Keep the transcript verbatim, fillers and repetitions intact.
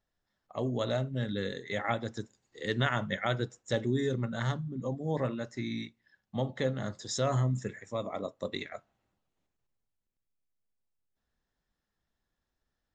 اولا اعاده نعم اعاده التدوير من اهم الامور التي ممكن ان تساهم في الحفاظ على الطبيعه.